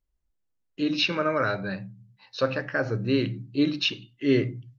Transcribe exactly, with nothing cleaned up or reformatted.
Ele tinha uma namorada, né? Só que a casa dele, ele tinha.